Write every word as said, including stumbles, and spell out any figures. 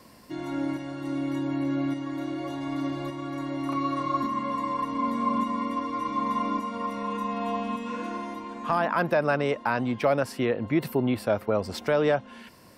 Hi, I'm Dan Lenny, and you join us here in beautiful New South Wales, Australia.